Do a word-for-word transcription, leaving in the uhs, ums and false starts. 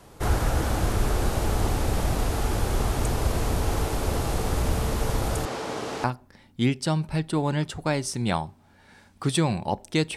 약 일 점 팔조 원을 초과했으며 그중 업계